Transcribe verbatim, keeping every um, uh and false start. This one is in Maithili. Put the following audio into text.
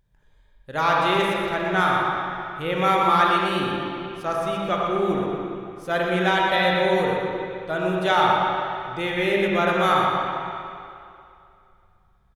राजेश खन्ना, हेमा मालिनी, शशि कपूर, शर्मिला टैगोर, तनुजा, देवेन वर्मा।